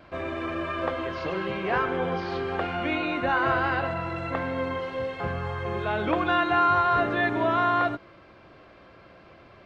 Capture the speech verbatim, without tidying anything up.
Que solíamos mirar, la luna la llegó a